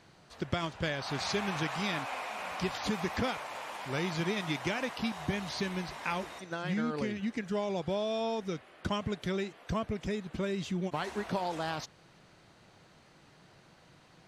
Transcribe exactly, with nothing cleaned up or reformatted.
The bounce pass as Simmons again gets to the cup, lays it in. You got to keep Ben Simmons out. Nine you early. Can, you can draw up all the complicated, complicated plays you want. Might recall last.